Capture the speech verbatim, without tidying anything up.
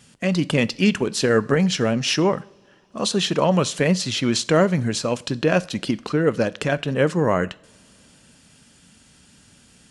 And he can't eat what Sarah brings her, I'm sure. Else I should almost fancy she was starving herself to death to keep clear of that Captain Everard.